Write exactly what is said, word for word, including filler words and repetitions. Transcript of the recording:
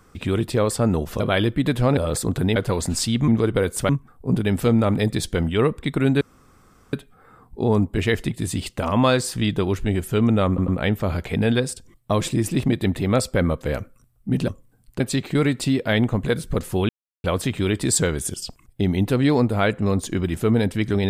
Security aus Hannover. Mittlerweile bietet Hornell das Unternehmen zweitausendsieben, wurde bereits zwei unter dem Firmennamen Antispam Europe gegründet und beschäftigte sich damals, wie der ursprüngliche Firmenname einfach erkennen lässt, ausschließlich mit dem Thema Spam-Abwehr. Mittlerweile hat Security ein komplettes Portfolio Cloud Security Services. Im Interview unterhalten wir uns über die Firmenentwicklung in